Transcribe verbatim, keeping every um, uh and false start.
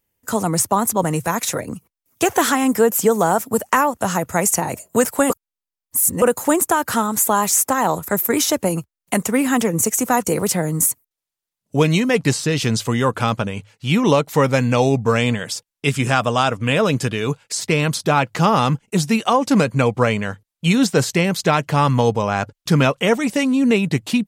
and responsible manufacturing. Get the high-end goods you'll love without the high price tag with Quince. Go to quince.com slash style for free shipping and three sixty-five day returns. When you make decisions for your company, you look for the no-brainers. If you have a lot of mailing to do, Stamps dot com is the ultimate no-brainer. Use the Stamps dot com mobile app to mail everything you need to keep